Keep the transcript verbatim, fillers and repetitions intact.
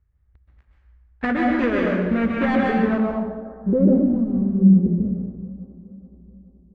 Abicel me cal